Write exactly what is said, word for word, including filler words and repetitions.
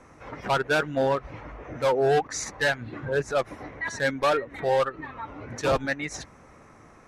Furthermore, the oak stem is a symbol for Germany's